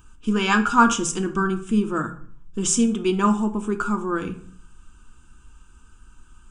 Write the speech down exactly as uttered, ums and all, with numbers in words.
He lay unconscious in a burning fever. There seemed to be no hope of recovery.